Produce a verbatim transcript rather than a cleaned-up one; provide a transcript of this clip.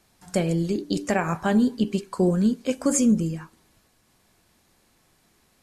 I martelli, i trapani, i picconi e così via.